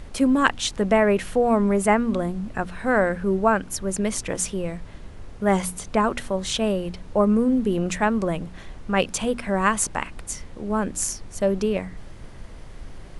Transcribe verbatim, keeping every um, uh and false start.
too much the buried form resembling of her who once was mistress here, lest doubtful shade or moonbeam trembling might take her aspect once so dear.